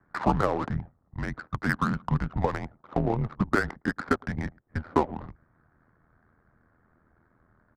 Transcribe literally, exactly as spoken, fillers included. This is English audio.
Formality makes the paper as good as money so long as the bank accepting it is solvent.